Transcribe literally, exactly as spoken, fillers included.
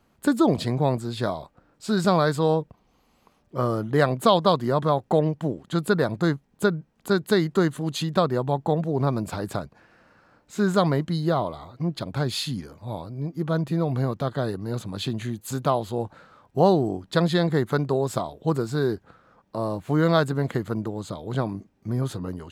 在这种情况之下，事实上来说，呃，两造到底要不要公布？就这两对这这这一对夫妻到底要不要公布他们财产？事实上没必要啦，你讲太细了哦。一般听众朋友大概也没有什么兴趣知道说，哇哦，江先生可以分多少，或者是呃福原爱这边可以分多少。我想没有什么人有